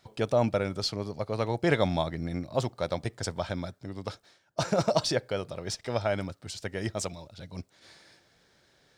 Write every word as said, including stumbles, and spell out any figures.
ja Tampere, niin tässä on vaikka koko Pirkanmaakin, niin asukkaita on pikkasen vähemmän, että niin tuota, asiakkaita tarvitsisi ehkä vähän enemmän, että pystyisi tekemään ihan samanlaisen kuin